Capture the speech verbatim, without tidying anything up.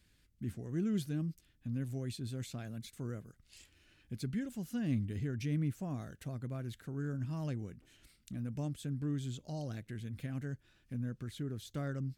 before we lose them and their voices are silenced forever. It's a beautiful thing to hear Jamie Farr talk about his career in Hollywood and the bumps and bruises all actors encounter in their pursuit of stardom